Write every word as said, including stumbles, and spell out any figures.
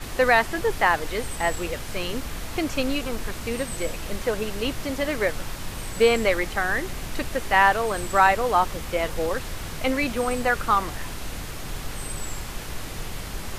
The rest of the savages, as we have seen, continued in pursuit of Dick until he leaped into the river. Then they returned, took the saddle and bridle off his dead horse, and rejoined their comrades.